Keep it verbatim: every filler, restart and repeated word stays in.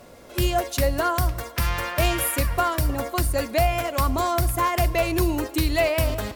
Io ce l'ho, e se poi non fosse il vero amor sarebbe inutile.